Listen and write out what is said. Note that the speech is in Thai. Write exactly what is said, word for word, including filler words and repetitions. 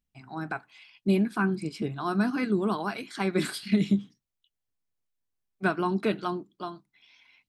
แต่ออยแบบเน้นฟังเฉยๆแล้วออยไม่ค่อยรู้หรอกว่าเอ๊ะใครเป็นใคร แบบลองเกริ่นลองลอง